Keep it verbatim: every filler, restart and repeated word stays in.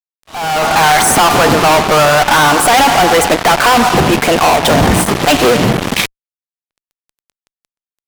of our software developer um, sign up on gracemc dot com. Hope you can all join us. Thank you.